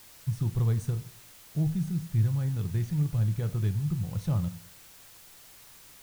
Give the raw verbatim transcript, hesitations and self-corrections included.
Supervisor ഓഫീസിൽ സ്ഥിരമായി നിർദ്ദേശങ്ങൾ പാലിക്കാത്തത് എന്ത് മോശമാണ്.